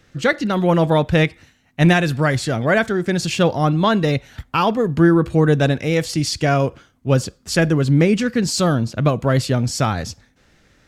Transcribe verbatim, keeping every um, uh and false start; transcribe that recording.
projected number one overall pick, and that is Bryce Young. Right after we finished the show on Monday, Albert Breer reported that an A F C scout was said there was major concerns about Bryce Young's size.